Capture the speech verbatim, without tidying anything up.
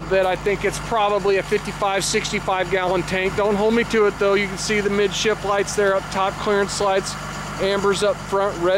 that I think it's probably a fifty-five, sixty-five gallon tank. Don't hold me to it though. You can see the midship lights there up top, clearance lights, ambers up front, red